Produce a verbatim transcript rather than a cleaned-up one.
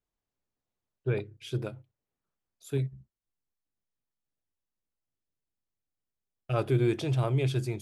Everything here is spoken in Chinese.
对，是的，所以啊，对对对，正常的面试进